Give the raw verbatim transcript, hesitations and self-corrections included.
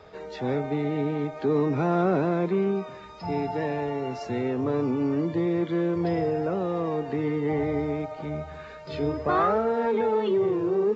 छवि तुम्हारी जैसे मंदिर में लो दिए की छुपा लो यूं